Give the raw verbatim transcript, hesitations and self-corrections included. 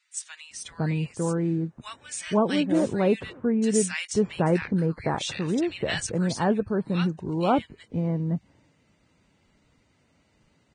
Funny stories. Funny stories. What was it, what like, was it like for you to decide to, decide to make that career shift? I mean, as a person who grew up in